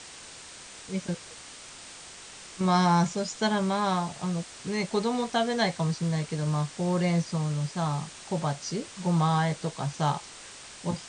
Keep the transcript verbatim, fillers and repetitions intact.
味噌まあ、そしたらまあ、あのね、子供食べないかもしれないけど、まあ、ほうれん草のさ、小鉢、ごま和えとかさ、おひ